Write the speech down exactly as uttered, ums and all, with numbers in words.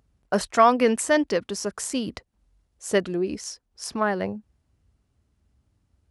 "A strong incentive to succeed," said Louise, smiling.